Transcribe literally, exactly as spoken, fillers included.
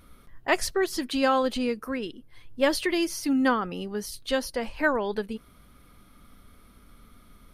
Experts of geology agree. Yesterday's tsunami was just a herald of the